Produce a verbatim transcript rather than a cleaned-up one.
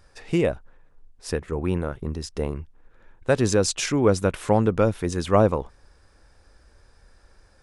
"Here," said Rowena in disdain. "That is as true as that Front de Bœuf is his rival."